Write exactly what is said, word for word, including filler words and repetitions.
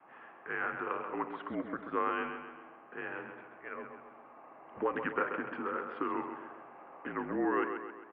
And uh, I went to school for design, and you know, wanted to get back into that. So in Aurora,